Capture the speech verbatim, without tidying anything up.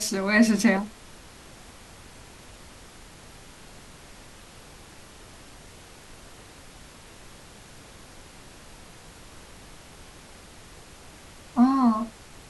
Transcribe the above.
是，我也是这样。哦。